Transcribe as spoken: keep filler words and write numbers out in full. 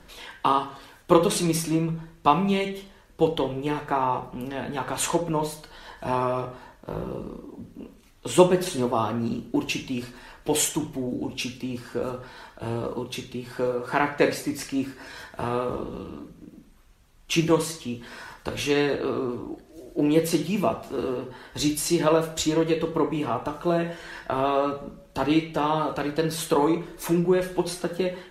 A proto si myslím, paměť, potom nějaká, nějaká schopnost uh, uh, zobecňování určitých postupů, určitých, uh, určitých charakteristických uh, činností. Takže uh, umět se dívat, uh, říct si, hele, v přírodě to probíhá takhle, uh, tady, ta, tady ten stroj funguje v podstatě